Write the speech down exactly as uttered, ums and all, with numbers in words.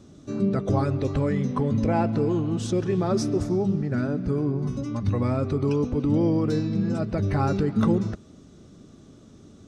Da quando t'ho incontrato sono rimasto fulminato, m'han trovato dopo due ore attaccato e contato.